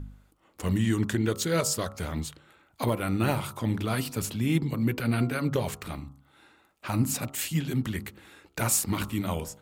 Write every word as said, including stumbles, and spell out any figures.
Familie und Kinder zuerst, sagte Hans. Aber danach kommt gleich das Leben und Miteinander im Dorf dran. Hans hat viel im Blick. Das macht ihn aus.